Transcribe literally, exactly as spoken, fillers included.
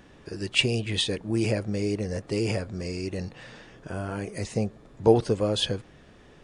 the changes that we have made and that they have made. And uh, I, I think both of us have